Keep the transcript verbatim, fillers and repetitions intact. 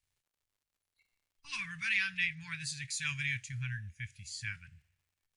Hello everybody, I'm Nate Moore. This is Excel video two hundred fifty-seven.